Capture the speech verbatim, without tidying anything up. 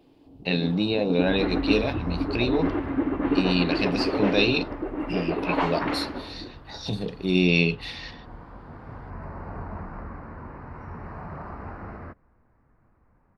el día y el horario que quiera, me inscribo y la gente se junta ahí y, y jugamos. Y